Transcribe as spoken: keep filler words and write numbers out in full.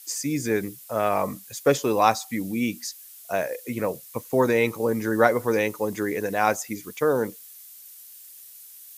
season, um, especially the last few weeks, uh, you know, before the ankle injury, right before the ankle injury, and then as he's returned,